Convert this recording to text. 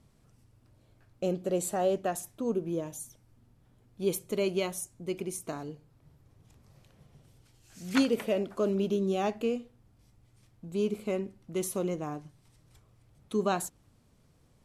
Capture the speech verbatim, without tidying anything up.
entre saetas turbias y estrellas de cristal. Virgen con miriñaque, virgen de soledad, tú vas